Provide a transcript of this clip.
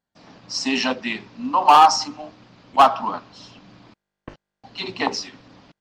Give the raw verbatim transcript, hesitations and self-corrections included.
seja de, no máximo, quatro anos. O que ele quer dizer?